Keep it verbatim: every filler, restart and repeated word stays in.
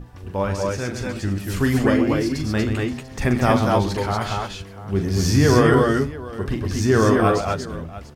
Buy system through three ways to make ten thousand dollars cash with zero, repeat, zero ads.